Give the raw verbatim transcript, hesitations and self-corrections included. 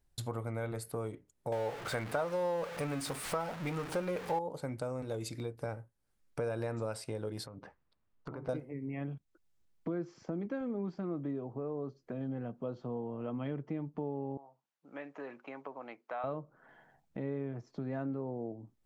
Por lo general estoy o sentado en el sofá viendo tele o sentado en la bicicleta pedaleando hacia el horizonte. ¿Tú qué Ah, qué tal? genial. Pues a mí también me gustan los videojuegos, también me la paso la mayor tiempo, mente del tiempo conectado, eh, estudiando